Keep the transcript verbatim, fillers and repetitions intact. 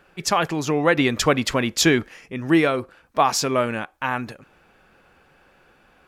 titles already in twenty twenty-two in Rio, Barcelona and